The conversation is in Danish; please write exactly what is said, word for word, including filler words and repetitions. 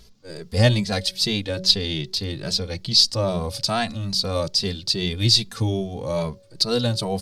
øh, behandlingsaktiviteter, til, til altså registre og fortegnelser, til, til risiko og tredjelandsover,